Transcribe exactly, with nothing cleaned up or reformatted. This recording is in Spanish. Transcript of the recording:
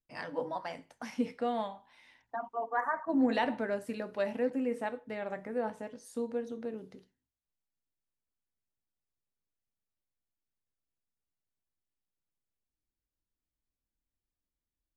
en algún momento. Y es como, tampoco vas a acumular, pero si lo puedes reutilizar, de verdad que te va a ser súper, súper útil.